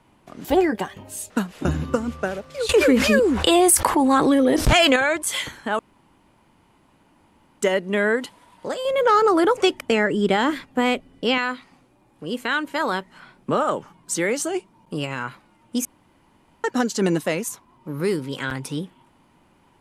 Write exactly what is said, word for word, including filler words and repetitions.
Finger guns. She really is cool, Aunt Lilith. Hey, nerds. How Dead nerd? Laying it on a little thick there, Ida. But, yeah, we found Philip. Whoa, seriously? Yeah. He's... I punched him in the face. Groovy, Auntie.